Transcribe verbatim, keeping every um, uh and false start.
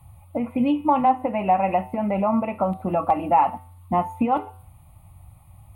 El civismo nace de la relación del hombre con su localidad, nación